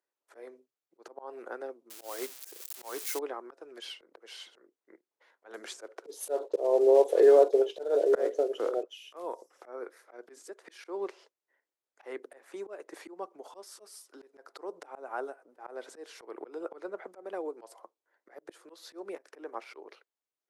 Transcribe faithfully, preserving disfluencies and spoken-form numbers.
فاهم؟ وطبعًا أنا بمواعيد مواعيد شغلي عامةً مش مش م والّا مش ثابتة. مش ثابتة آه، اللي هو في أي وقت باشتغل، أي وقت ما باشتغلش. آه، ف فبالذات في الشغل هيبقى في وقت في يومك مخصص لإنك ترد على على على رسايل الشغل، واللي أنا واللي أنا باحب أعملها أول ما أصحى، ما باحبش في نُص يومي أتكلم على الشغل.